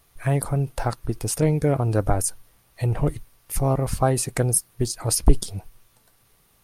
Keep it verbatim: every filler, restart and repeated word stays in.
Eye contact with the stranger on the bus, and hold it for five seconds without speaking.